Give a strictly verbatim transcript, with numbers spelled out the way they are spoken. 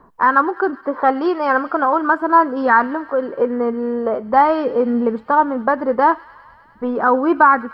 انا ممكن تخليني يعني ممكن اقول مثلا يعلمكم ال- ان ال- ده اللي بيشتغل من بدري ده بيقويه بعد